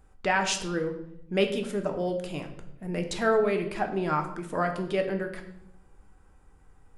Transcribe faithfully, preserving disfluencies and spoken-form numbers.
dash through, making for the old camp, and they tear away to cut me off before I can get under